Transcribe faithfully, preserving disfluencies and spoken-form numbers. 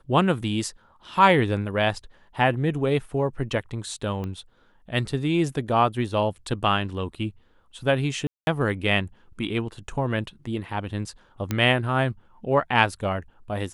One of these, higher than the rest, had midway four projecting stones, and to these the gods resolved to bind Loki, so that he should never again be able to torment the inhabitants of Manheim or Asgard by his